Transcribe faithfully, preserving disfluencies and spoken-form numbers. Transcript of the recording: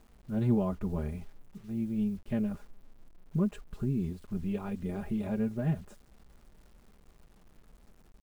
Then he walked away, leaving Kenneth much pleased with the idea he had advanced.